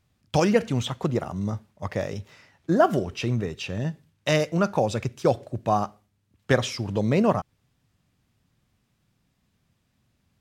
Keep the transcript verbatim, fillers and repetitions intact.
toglierti un sacco di RAM, ok? La voce invece è una cosa che ti occupa per assurdo meno RAM.